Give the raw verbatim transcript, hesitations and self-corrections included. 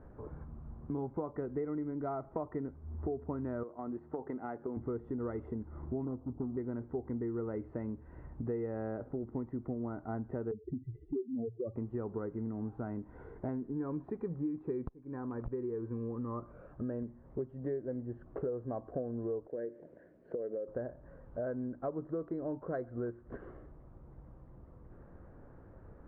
Motherfucker, they don't even got fucking four point oh on this fucking iPhone first generation. What makes you think they're gonna fucking be releasing the uh, four point two point one untethered piece of shit motherfucking jailbreak, you know what I'm saying? And, you know, I'm sick of YouTube taking out my videos and whatnot. I mean, what you do, let me just close my porn real quick. Sorry about that. And I was looking on Craigslist.